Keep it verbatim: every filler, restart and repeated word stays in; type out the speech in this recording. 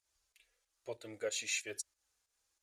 Potem gasi świecę.